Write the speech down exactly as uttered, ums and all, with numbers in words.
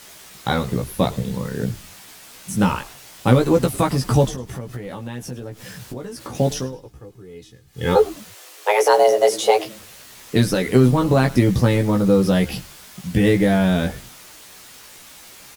I don't give a fuck anymore, dude. It's not. Like, what, what the fuck is cultural appropriation? On that subject, like, what is cultural appropriation? You know? Like I saw this, this chick. It was like, it was one black dude playing one of those, like, big, uh...